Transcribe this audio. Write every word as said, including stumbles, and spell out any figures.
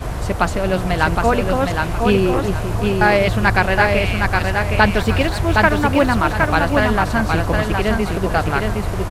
ese paseo de los melancólicos, melancólicos y, y, y es una carrera que es una carrera que tanto si quieres buscar una buena marca para estar en la Sanse como si quieres disfrutarla.